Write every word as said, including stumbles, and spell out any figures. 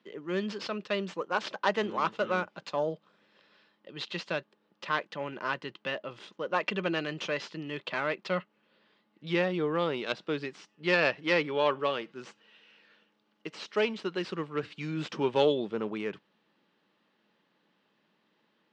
it ruins it sometimes. Like that's I didn't mm-hmm. laugh at that at all. It was just a tacked on added bit of like that could have been an interesting new character. Yeah, you're right. I suppose it's yeah, yeah, you are right. There's it's strange that they sort of refuse to evolve in a weird